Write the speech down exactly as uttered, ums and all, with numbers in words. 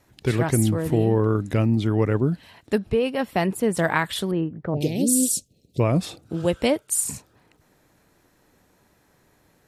They're looking for guns or whatever. The big offenses are actually glass, glass, whippets,